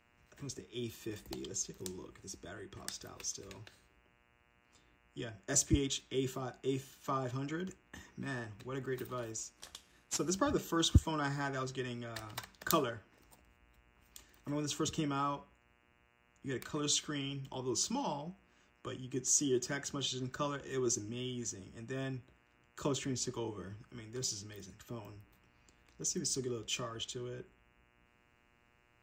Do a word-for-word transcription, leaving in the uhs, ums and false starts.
I think it's the A fifty. Let's take a look. This battery pops out still. Yeah, S P H A five hundred. Man, what a great device. So this is probably the first phone I had that was getting uh, color. I remember when this first came out, you had a color screen, although small, but you could see your text messages in color. It was amazing. And then color screens took over. I mean, this is an amazing phone. Let's see if we still get a little charge to it.